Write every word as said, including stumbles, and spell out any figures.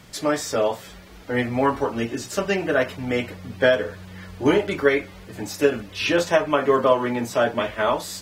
to myself, or even more importantly, is it something that I can make better? Wouldn't it be great if instead of just having my doorbell ring inside my house,